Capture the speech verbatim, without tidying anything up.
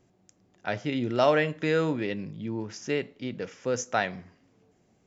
I heard you loud and clear when you said it the first time